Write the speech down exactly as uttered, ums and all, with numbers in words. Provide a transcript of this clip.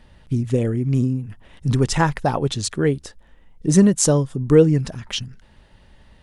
be very mean, and to attack that which is great, is in itself a brilliant action.